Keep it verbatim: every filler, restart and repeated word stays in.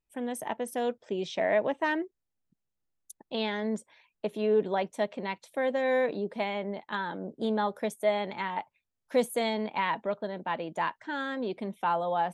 from this episode, please share it with them. And if you'd like to connect further, you can um, email Kristen at Kristen at brooklyn embodied dot com. You can follow us